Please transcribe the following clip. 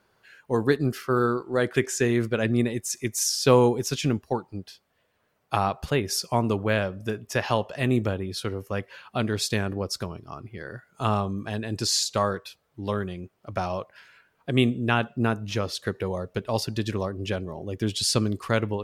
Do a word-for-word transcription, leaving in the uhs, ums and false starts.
or written for right click save, but I mean, it's it's so it's such an important uh, place on the web that to help anybody sort of like understand what's going on here, um, and and to start learning about. I mean, not not just crypto art, but also digital art in general. Like, there's just some incredible